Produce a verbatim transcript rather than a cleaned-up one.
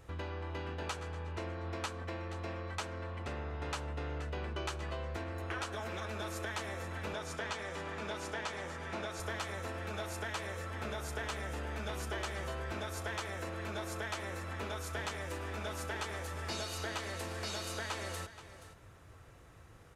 understand, understand, understand, understand.